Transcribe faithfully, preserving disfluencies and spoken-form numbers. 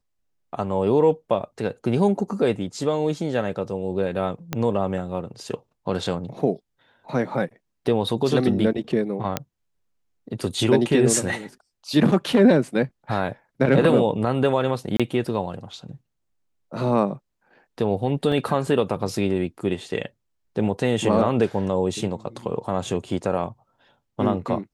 あの、ヨーロッパ、てか、日本国外で一番美味しいんじゃないかと思うぐらいラのラーメン屋があるんですよ。ワルシャワに。ほう。はいはい。でもそこちなみにちょっとびっ、何系の、はい。えっと、二郎何系の系ですね。ラーメンですか？二郎系なんですね。はい。いや、でなるほど。も何でもありますね。家系とかもありましたね。ああ、でも本当に完成度高すぎてびっくりして。でも店主にまあ、なんでこんな美味しいのかとかいう話を聞いたら、まあ、なんか、うんうん。